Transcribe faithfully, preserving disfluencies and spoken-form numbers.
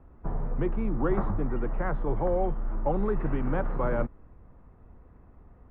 Mickey raced into the castle hall only to be met by a